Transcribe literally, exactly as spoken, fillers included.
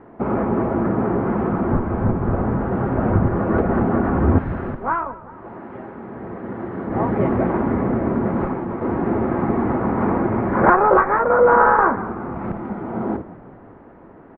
Wow. Okay. ¡Agárrala, agárrala!